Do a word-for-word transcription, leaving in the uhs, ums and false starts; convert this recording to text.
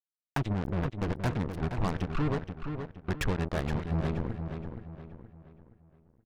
I do not know what evidence required to prove it, retorted Diana.